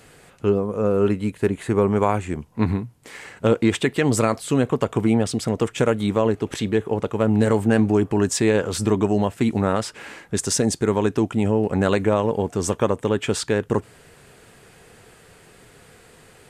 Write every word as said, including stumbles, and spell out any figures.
lidí, kterých si velmi vážím. Mm-hmm. Ještě k těm zrádcům jako takovým, já jsem se na to včera díval, je to příběh o takovém nerovném boji policie s drogovou mafií u nás. Vy jste se inspirovali tou knihou Nelegal od zakladatele české pro